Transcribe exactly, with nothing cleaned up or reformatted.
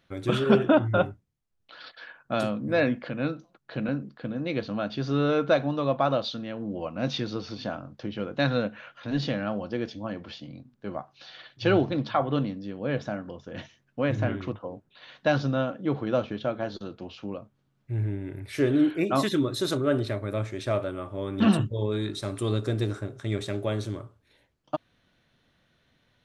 嗯，就是嗯，呃，那可能可能可能那个什么，其实再工作个八到十年，我呢其实是想退休的，但是很显然我这个情况也不行，对吧？其实我跟你差不多年纪，我也三十多岁，我也三十出嗯头，但是呢又回到学校开始读书了，嗯，是你，诶，然后 是什么是什么让你想回到学校的？然后你之后想做的跟这个很很有相关是吗？